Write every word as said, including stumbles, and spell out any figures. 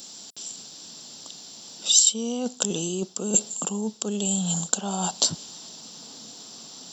все клипы группы ленинград